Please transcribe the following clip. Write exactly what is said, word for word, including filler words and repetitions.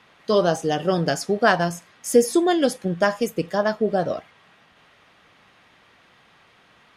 Todas las rondas jugadas se suman los puntajes de cada jugador.